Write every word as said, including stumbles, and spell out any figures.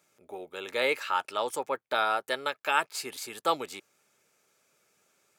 गोगलगायेक हात लावचो पडटा तेन्ना कांच शिरशिरता म्हजी.